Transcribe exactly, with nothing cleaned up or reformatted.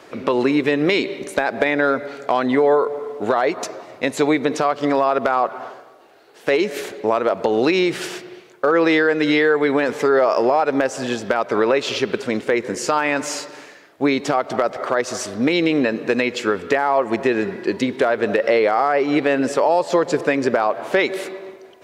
Believe in me. It's that banner on your right. And so we've been talking a lot about faith, a lot about belief. Earlier in the year, we went through a lot of messages about the relationship between faith and science. We talked about the crisis of meaning and the nature of doubt. We did a, a deep dive into A I even. So all sorts of things about faith.